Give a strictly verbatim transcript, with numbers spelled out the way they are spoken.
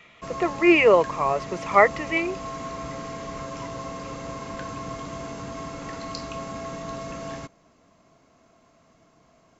But the real cause was heart disease?